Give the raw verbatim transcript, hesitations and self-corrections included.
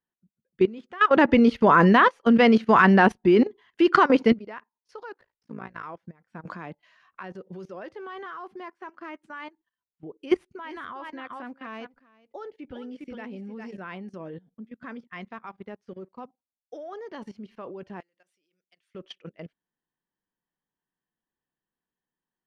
bin ich da oder bin ich woanders? Und wenn ich woanders bin, wie komme ich denn wieder zurück zu meiner Aufmerksamkeit? Also, wo sollte meine Aufmerksamkeit sein? Wo ist meine Aufmerksamkeit? Und wie bringe ich sie dahin, wo sie sein soll? Und wie kann ich einfach auch wieder zurückkommen, ohne dass ich mich verurteile, dass sie eben entflutscht und ent